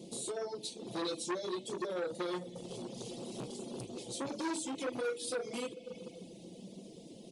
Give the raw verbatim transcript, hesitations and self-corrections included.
salt, and it's ready to go, okay? So with this, you can make some meat